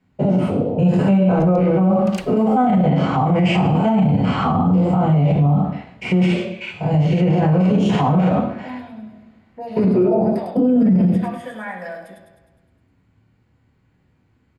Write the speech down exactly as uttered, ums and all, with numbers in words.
豆腐，你可以把比如说多放一点糖，再少放一点糖，多放一点什么芝士，哎，就是两个一起调整。嗯，不用。嗯，超市卖的就。